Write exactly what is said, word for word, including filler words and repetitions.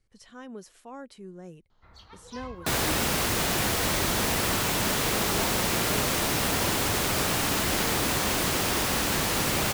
The time was far too late. The snow was...